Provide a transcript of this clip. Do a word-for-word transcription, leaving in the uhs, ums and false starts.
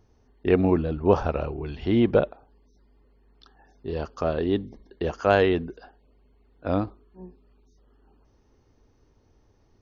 يا مولى الوهرة والهيبة، يا قايد يا قايد أه